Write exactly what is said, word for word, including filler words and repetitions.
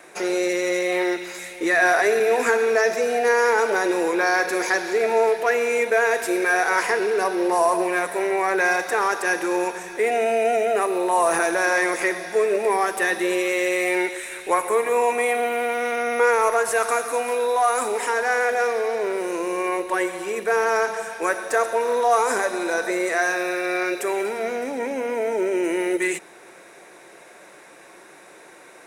يا أيها الذين آمنوا لا تحرموا طيبات ما أحل الله لكم ولا تعتدوا إن الله لا يحب المعتدين وكلوا مما رزقكم الله حلالا طيبا واتقوا الله الذي أنتم